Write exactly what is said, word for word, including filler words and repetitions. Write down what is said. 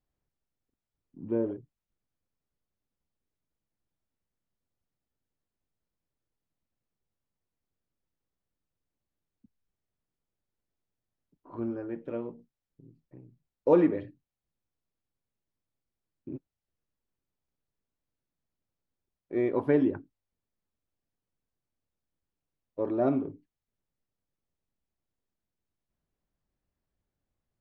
Dale. Con la letra O. Oliver. Eh, Ofelia. Orlando.